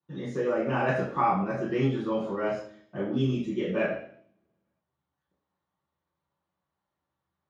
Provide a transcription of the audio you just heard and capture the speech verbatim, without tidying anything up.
And they say like, nah, that's a problem. That's a danger zone for us. Like we need to get better.